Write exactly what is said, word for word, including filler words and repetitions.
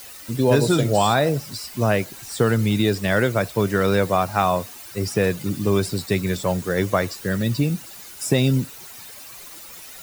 do all this those is things. Why, like, certain media's narrative, I told you earlier about how they said Lewis was digging his own grave by experimenting. Same